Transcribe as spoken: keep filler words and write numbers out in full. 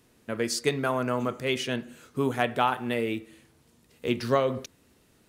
of a skin melanoma patient who had gotten a, a drug